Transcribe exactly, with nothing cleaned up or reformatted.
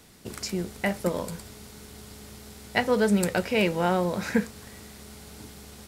To Ethel. Ethel doesn't even... Okay, well...